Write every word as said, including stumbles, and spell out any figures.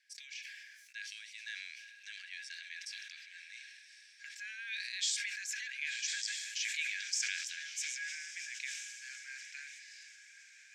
Nos, de hogy nem, nem a győzelemért szoktak menni. Hát, és mindez egy elég erős mezőnység, igen, Strasdányhoz azért mindenki elmondja, mert